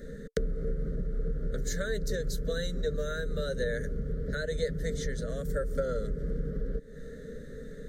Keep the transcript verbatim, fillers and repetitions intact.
I'm trying to explain to my mother how to get pictures off her phone.